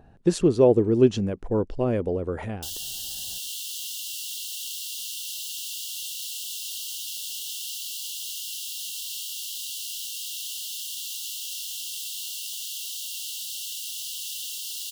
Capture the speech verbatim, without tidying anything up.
This was all the religion that poor Pliable ever had.